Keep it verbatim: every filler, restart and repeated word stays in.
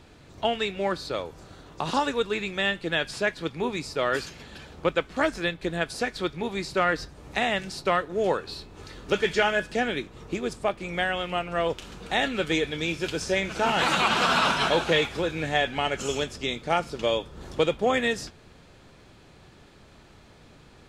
only more so. A Hollywood leading man can have sex with movie stars, but the president can have sex with movie stars and start wars. Look at John F. Kennedy. He was fucking Marilyn Monroe and the Vietnamese at the same time. Okay, Clinton had Monica Lewinsky in Kosovo, but the point is,